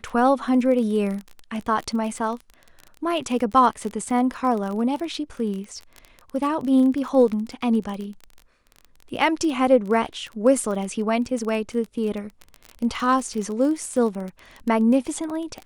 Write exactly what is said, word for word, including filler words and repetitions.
Twelve hundred a year, I thought to myself, might take a box at the San Carlo whenever she pleased, without being beholden to anybody. The empty-headed wretch whistled as he went his way to the theater, and tossed his loose silver magnificently to